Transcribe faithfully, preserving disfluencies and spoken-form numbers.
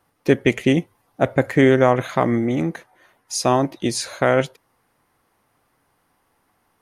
Typically, a peculiar humming sound is heard.